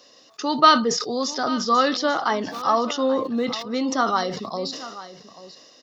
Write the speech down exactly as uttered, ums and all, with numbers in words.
Oktober bis Ostern sollte ein Auto mit Winterreifen ausfallen.